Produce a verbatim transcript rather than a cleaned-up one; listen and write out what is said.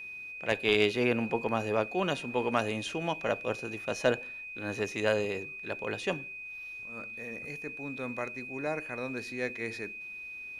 para que lleguen un poco más de vacunas, un poco más de insumos para poder satisfacer las necesidades de la población. Bueno, en este punto en particular, Jardón decía que se